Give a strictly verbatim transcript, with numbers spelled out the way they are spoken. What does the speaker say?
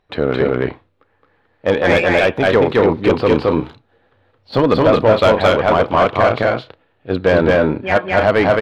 opportunity. And, and, and, and I, I think I you'll, think you'll, you'll get some, some, some of the some best moments I've had with my, my podcast has been, been yeah, yeah. having, having